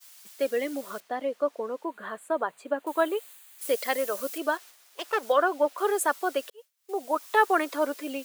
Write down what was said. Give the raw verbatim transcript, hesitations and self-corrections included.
ଯେତେବେଳେ ମୁଁ ହତାର ଏକ କୋଣକୁ ଘାସ ବାଛିବାକୁ ଗଲି, ସେଠାରେ ରହୁଥିବା ଏକ ବଡ଼ ଗୋଖର ସାପ ଦେଖି ମୁଁ ଗୋଟା ପଣି ଥରୁଥିଲି।